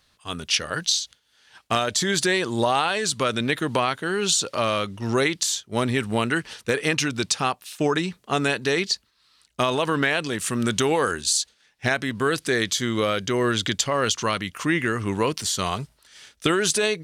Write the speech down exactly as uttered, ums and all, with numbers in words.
on the charts. Uh, Tuesday, Lies by the Knickerbockers, a great one-hit wonder that entered the top forty on that date. Uh, Love Her Madly from The Doors. Happy birthday to uh, Doors guitarist Robbie Krieger, who wrote the song. Thursday,